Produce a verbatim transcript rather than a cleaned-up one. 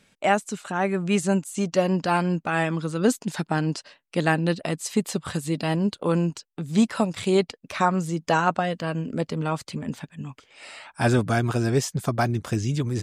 Erste Frage, wie sind Sie denn dann beim Reservistenverband gelandet als Vizepräsident und wie konkret kamen Sie dabei dann mit dem Laufteam in Verbindung? Also beim Reservistenverband im Präsidium ist